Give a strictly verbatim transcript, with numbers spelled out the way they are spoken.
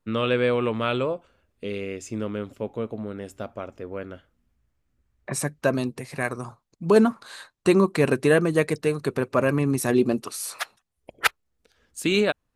No le veo lo malo, eh, sino me enfoco como en esta parte buena. Exactamente, Gerardo. Bueno, tengo que retirarme ya que tengo que prepararme mis alimentos. Sí,